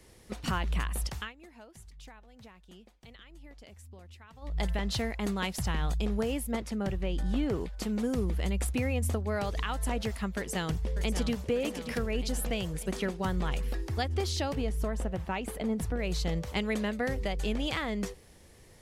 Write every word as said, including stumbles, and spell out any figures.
podcast. I'm your host, Traveling Jackie, and I'm here to explore travel, adventure, and lifestyle in ways meant to motivate you to move and experience the world outside your comfort zone and to do big, courageous things with your one life. Let this show be a source of advice and inspiration, and remember that in the end,